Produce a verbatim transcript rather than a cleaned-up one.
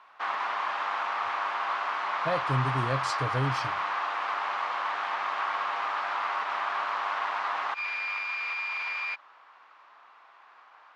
Back into the excavation.